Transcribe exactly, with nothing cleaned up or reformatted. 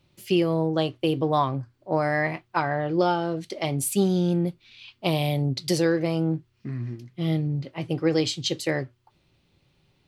feel like they belong or are loved and seen and deserving. Mm-hmm. And I think relationships are